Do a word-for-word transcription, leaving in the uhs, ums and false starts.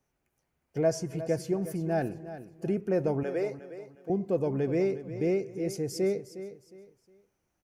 Clasificación final doble u doble u doble u punto w b s c